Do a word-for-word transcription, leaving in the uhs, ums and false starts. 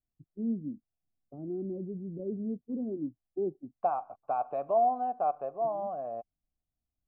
quinze, tá na média de dez mil por ano. Pouco. Tá, tá até bom, né? Tá até bom. É.